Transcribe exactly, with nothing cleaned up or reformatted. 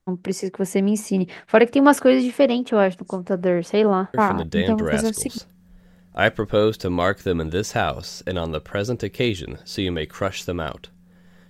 Não preciso que você me ensine. Fora que tem umas coisas diferentes, eu acho, no computador, sei lá. From the damned rascals. I propose to mark them in this house and on the present occasion, so you may crush them out.